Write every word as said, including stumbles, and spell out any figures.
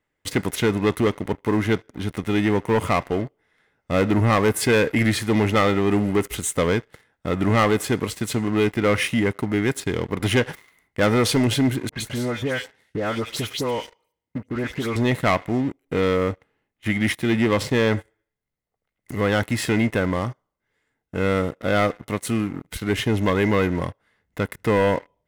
prostě potřebuje tuhletu jako podporu, že, že to ty lidi okolo chápou. Ale druhá věc je, i když si to možná nedovedou vůbec představit, ale druhá věc je prostě, co by byly ty další jakoby věci, jo, protože já to zase musím přiznat, že já dost často úplně hrozně chápu, že když ty lidi vlastně mají nějaký silný téma a já pracuji především s mladýma lidma, tak to